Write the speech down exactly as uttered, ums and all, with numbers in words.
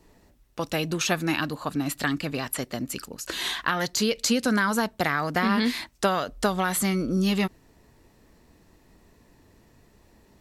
po tej duševnej a duchovnej stránke viacej ten cyklus. Ale či, či je to naozaj pravda, mm-hmm. to, to vlastne neviem.